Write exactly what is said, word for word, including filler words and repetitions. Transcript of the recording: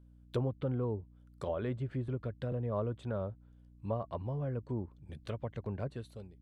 పెద్ద మొత్తంలో కాలేజీ ఫీజులు కట్టాలనే ఆలోచన మా అమ్మ వాళ్లకు నిద్ర పట్టకుండా చేస్తోంది.